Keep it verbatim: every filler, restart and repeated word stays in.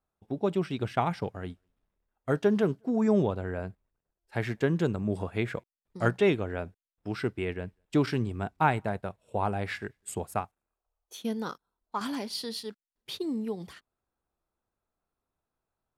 不过就是一个杀手而已。而真正雇佣我的人才是真正的幕后黑手，而这个人不是别人，就是你们爱戴的华莱士索萨。天哪，华莱士是聘用他？